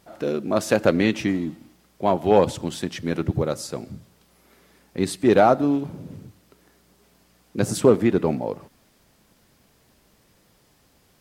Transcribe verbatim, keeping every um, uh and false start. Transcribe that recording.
mas certamente com a voz, com o sentimento do coração. É inspirado nessa sua vida, Dom Mauro.